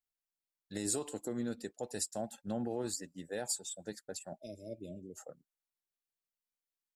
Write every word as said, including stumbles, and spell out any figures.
Les autres communautés protestantes, nombreuses et diverses, sont d'expression arabe et anglophone.